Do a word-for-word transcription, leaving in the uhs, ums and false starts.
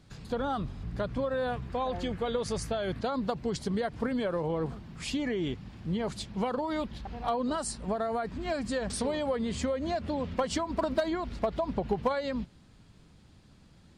Стран, которые палки в колеса ставят, там, допустим, я, к примеру, говорю, в Сирии нефть воруют, а у нас воровать негде, своего ничего нету. Почем продают, потом покупаем.